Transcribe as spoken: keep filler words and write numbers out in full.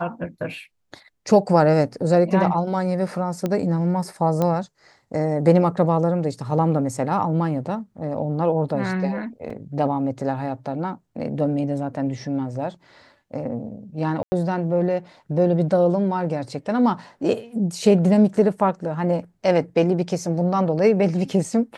vardır. Çok var, evet. Özellikle de Yani Almanya ve Fransa'da inanılmaz fazla var. Ee, benim akrabalarım da işte halam da mesela Almanya'da. Ee, onlar orada hı işte hı. e, devam ettiler hayatlarına. E, dönmeyi de zaten düşünmezler. Ee, yani o yüzden böyle böyle bir dağılım var gerçekten ama e, şey dinamikleri farklı. Hani evet belli bir kesim bundan dolayı belli bir kesim